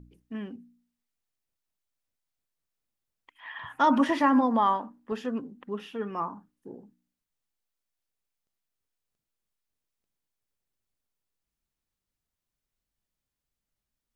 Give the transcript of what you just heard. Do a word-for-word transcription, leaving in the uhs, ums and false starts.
嗯，啊，不是沙漠猫，不是不是猫，不，